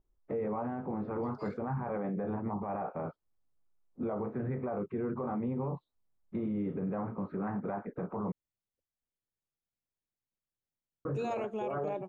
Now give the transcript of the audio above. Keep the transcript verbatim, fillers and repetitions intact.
eh, van a comenzar algunas personas a revenderlas más baratas. La cuestión es que, claro, quiero ir con amigos y tendríamos que conseguir unas entradas que estén por lo menos. Claro, claro, claro.